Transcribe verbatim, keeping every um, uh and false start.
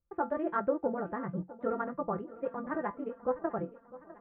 ଶବ୍ଦରେ ଆଦୌ କୋମଳତା ନାହିଁ। ଚୋରମାନଙ୍କ ପରି ସେ ଅନ୍ଧାର ରାତିରେ ଗସ୍ତ କରେ।